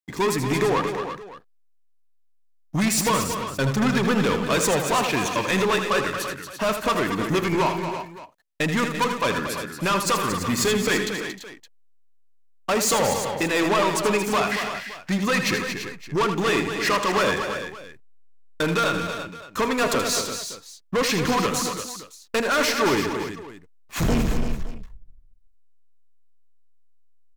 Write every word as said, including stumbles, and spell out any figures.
Closing the door. We spun, and through the window I saw flashes of Andalite fighters, half covered with living rock, and your bug fighters, now suffering the same fate. I saw, in a wild spinning flash, the blade shape, one blade shot away. And then, coming at us, rushing toward us, an asteroid!